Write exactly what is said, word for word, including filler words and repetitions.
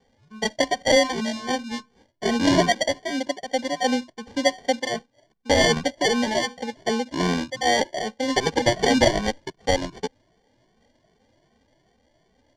بتبقى من الناس دي المهم بتقسم بتبقى فجأة بتفيدك فجأة بتفرق ان انت بتخليك ان انت تبقى كده